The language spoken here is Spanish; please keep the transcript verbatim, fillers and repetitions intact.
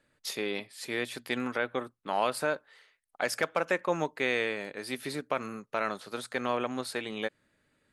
Sí, sí, de hecho tiene un récord. No, o sea, es que aparte como que es difícil para, para nosotros que no hablamos el inglés